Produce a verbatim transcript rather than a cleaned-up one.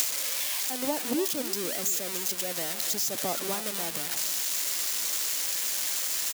and what we can do as standing together to support one another.